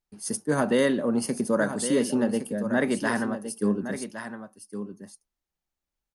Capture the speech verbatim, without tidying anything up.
sest pühade eel on isegi tore, kui siia-sinna tekivad märgid lähenematest jõuludest.